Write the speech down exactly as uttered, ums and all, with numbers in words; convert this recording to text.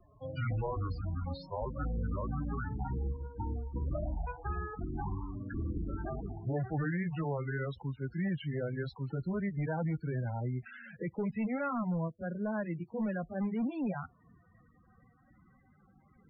Buon pomeriggio alle ascoltatrici e agli ascoltatori di Radio tre Rai, e continuiamo a parlare di come la pandemia